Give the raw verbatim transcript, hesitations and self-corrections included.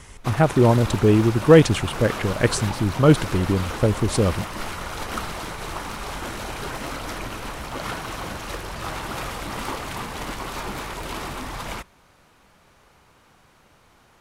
I have the honour to be, with the greatest respect, Your Excellency's most obedient and faithful servant.